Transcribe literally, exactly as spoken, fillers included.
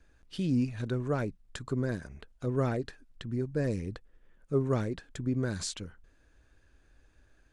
He had a right to command, a right to be obeyed, a right to be master.